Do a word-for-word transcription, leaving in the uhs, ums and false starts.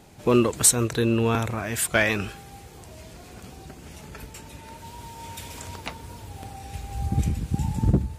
Pondok Pesantren Nuara F K N.